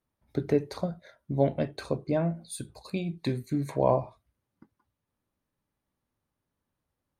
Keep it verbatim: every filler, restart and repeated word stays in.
Peut-être vont être bien surpris de vous voir.